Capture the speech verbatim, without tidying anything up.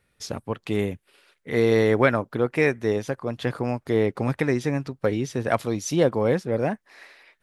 Esa, porque, eh, bueno, creo que de esa concha es como que, ¿cómo es que le dicen en tu país? Es afrodisíaco, ¿es, verdad?